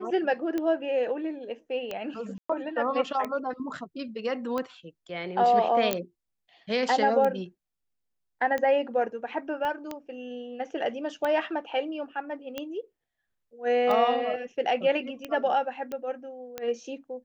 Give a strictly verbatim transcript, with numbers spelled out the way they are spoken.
بيبذل مجهود وهو بيقول الإفيه يعني بالظبط، كلنا هو ما شاء الله بنضحك. دمه خفيف بجد مضحك يعني مش اه اه محتاج. هي انا الشباب برضو دي. انا زيك برضو بحب برضو في الناس القديمة شوية احمد حلمي ومحمد هنيدي، اه وفي الاجيال خطير الجديدة طبعا. بقى بحب برضو شيكو